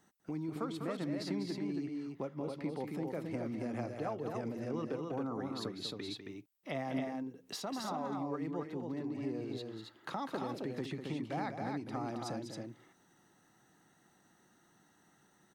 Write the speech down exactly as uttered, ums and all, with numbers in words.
When you first met him, he seemed to be what most people think of him that have dealt with him, and a little bit ornery, so to speak. And somehow you were able to win his confidence because you came back many times and